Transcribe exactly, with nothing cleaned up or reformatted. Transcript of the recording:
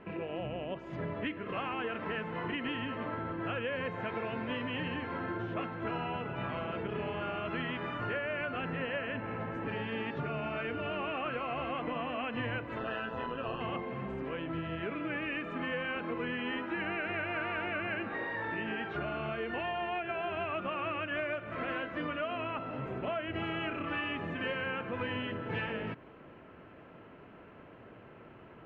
Голос, играй, оркестр, греми, на весь огромный мир. Шахтер, награды все надень, встречай, моя донецкая земля, свой мирный светлый день. Встречай, моя донецкая земля, свой мирный светлый день.